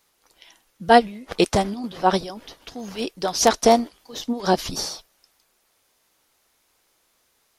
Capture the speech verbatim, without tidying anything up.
Balu est un nom de variante trouvé dans certaines cosmographies.